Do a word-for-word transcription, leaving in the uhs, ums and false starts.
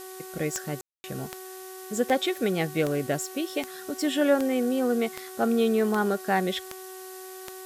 к происходящему. Заточив меня в белые доспехи, утяжеленные милыми, по мнению мамы, камешками,